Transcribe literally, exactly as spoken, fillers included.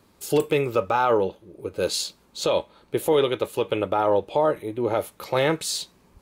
flipping the barrel with this. So before we look at the flipping the barrel part, you do have clamps